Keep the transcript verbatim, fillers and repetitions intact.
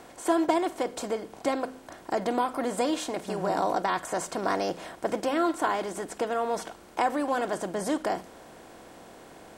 some benefit to the dem uh, democratization, if you mm-hmm. will, of access to money. But the downside is it's given almost every one of us a bazooka